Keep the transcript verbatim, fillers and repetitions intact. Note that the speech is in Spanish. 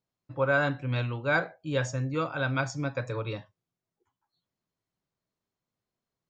temporada en primer lugar y ascendió a la máxima categoría.